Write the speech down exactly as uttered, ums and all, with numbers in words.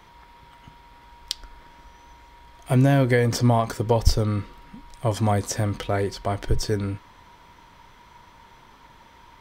I'm now going to mark the bottom of my template by putting